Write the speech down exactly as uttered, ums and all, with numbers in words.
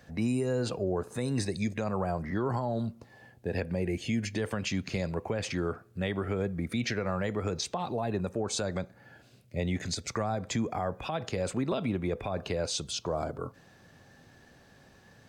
ideas or things that you've done around your home that have made a huge difference, you can request your neighborhood be featured in our neighborhood spotlight in the fourth segment, and you can subscribe to our podcast. We'd love you to be a podcast subscriber.